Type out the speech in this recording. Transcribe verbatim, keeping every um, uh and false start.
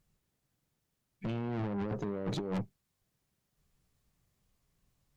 Y volvió a tirar yo.